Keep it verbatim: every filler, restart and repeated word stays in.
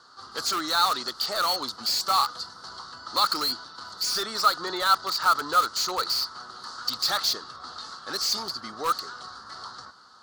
It's a reality that can't always be stopped. Luckily, cities like Minneapolis have another choice: detection, and it seems to be working.